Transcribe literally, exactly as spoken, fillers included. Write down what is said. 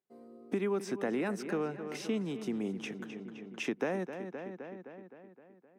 Перевод с итальянского Ксении Тименчик. Читает